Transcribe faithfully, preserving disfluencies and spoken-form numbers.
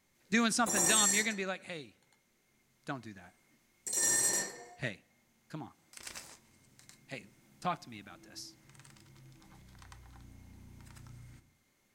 doing something dumb, you're going to be like, hey, don't do that. Hey, come on. Hey, talk to me about this.